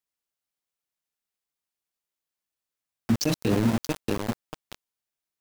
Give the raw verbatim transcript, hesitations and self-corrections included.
Com certeza, com certeza.